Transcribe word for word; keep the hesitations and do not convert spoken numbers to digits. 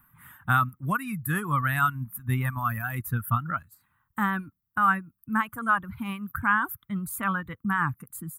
Um, what do you do around the M I A to fundraise? Um, I make a lot of handcraft and sell it at markets as